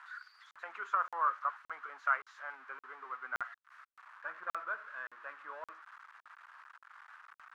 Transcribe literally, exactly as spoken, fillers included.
Thank you, sir, for coming to Insights and delivering the webinar. Thank you, Albert, and thank you all